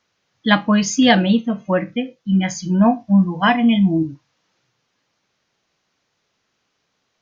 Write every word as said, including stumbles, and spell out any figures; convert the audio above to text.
La poesía me hizo fuerte y me asignó un lugar en el mundo.